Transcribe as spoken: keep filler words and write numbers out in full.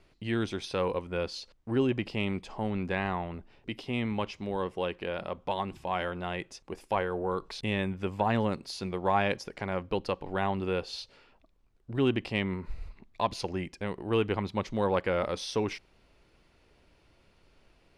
years or so of this really became toned down, became much more of like a, a bonfire night with fireworks, and the violence and the riots that kind of built up around this really became obsolete, and it really becomes much more like a, a social